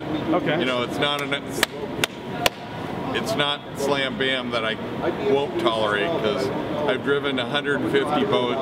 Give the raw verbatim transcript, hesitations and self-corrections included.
Okay. You know, it's not an it's, it's not slam bam that I won't tolerate, because I've driven one hundred fifty boats